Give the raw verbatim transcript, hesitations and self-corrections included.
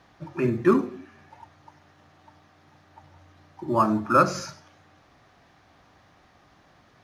into one plus